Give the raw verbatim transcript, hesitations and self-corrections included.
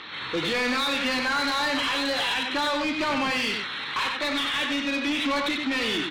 جينا لجينا نايم على الكاويكا وميت حتى ما حد يدري بيك وقت ميت